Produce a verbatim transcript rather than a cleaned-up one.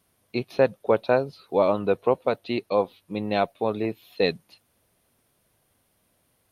Its headquarters were on the property of Minneapolis-St.